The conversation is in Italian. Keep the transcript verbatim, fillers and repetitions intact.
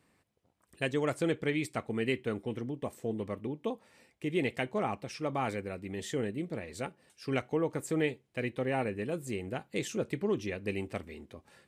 L'agevolazione prevista, come detto, è un contributo a fondo perduto che viene calcolata sulla base della dimensione di impresa, sulla collocazione territoriale dell'azienda e sulla tipologia dell'intervento.